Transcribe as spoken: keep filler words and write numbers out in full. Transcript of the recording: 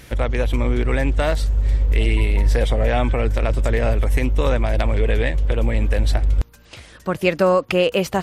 Rápidas y muy virulentas, y se desarrollaban por la totalidad del recinto de manera muy breve, pero muy intensa. Por cierto, que esta